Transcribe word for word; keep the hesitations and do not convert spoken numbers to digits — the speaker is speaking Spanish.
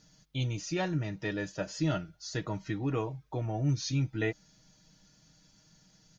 Inicialmente la estación se configuró como un simple